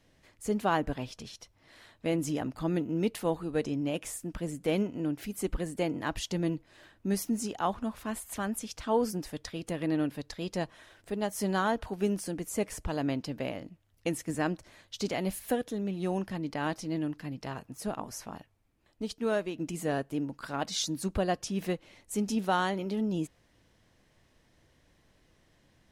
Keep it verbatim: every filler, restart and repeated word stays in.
sind wahlberechtigt. Wenn sie am kommenden Mittwoch über den nächsten Präsidenten und Vizepräsidenten abstimmen, müssen sie auch noch fast zwanzigtausend Vertreterinnen und Vertreter für National-, Provinz- und Bezirksparlamente wählen. Insgesamt steht eine Viertelmillion Kandidatinnen und Kandidaten zur Auswahl. Nicht nur wegen dieser demokratischen Superlative sind die Wahlen in Indonesien